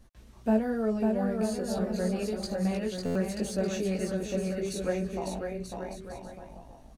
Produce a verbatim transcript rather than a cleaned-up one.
Better early Better warning systems are needed to manage the risk associated with increased rainfall.